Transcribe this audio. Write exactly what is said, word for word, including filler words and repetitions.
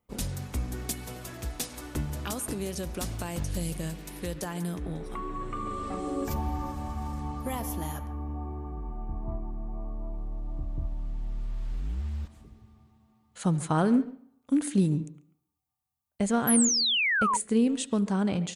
Ausgewählte Blogbeiträge für deine Ohren. RefLab. Vom Fallen und Fliegen. Es war eine extrem spontane Entscheidung.